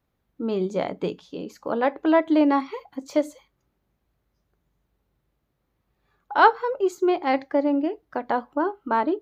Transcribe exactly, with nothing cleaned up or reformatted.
मिल जाए। देखिए इसको अलट पलट लेना है अच्छे से। अब हम इसमें ऐड करेंगे कटा हुआ बारीक